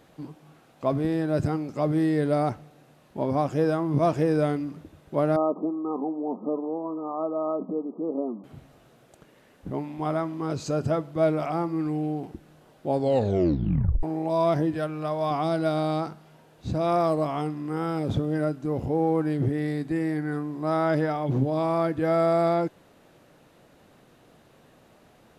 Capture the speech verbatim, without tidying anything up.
قبيلة قبيلة وفخذا فخذا، ولكنهم مصرون على شركهم. ثم لما استتب الأمن وظهور الله جل وعلا سارع الناس إلى الدخول في دين الله أفواجا.